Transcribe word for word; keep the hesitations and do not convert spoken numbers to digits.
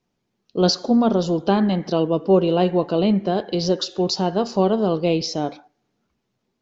L'escuma resultant entre el vapor i l'aigua calenta és expulsada fora del guèiser.